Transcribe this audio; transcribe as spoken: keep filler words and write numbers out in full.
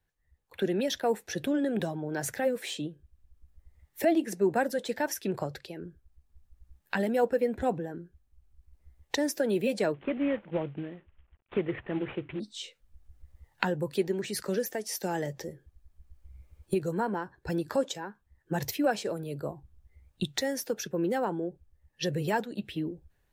który mieszkał w przytulnym domu na skraju wsi. Felix był bardzo ciekawskim kotkiem, ale miał pewien problem. Często nie wiedział, kiedy jest głodny, kiedy chce mu się pić, albo kiedy musi skorzystać z toalety. Jego mama, pani Kocia, martwiła się o niego i często przypominała mu, żeby jadł i pił.